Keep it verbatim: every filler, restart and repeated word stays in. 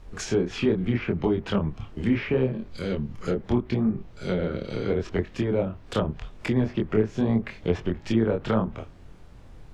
se svijet više boji Trumpa, više Putin respektira Trumpa. Kineski predsjednik respektira Trumpa.